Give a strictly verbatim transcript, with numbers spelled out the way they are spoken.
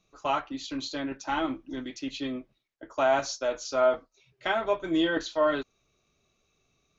o'clock Eastern Standard Time. I'm going to be teaching a class that's uh, kind of up in the air as far as